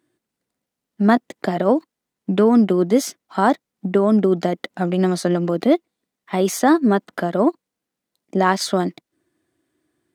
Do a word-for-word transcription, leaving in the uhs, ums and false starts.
மத் கரோ, don't do this or don't do that அப்படின்னு நம்ம சொல்லும்போது ஐசா மத் கரோ. Last one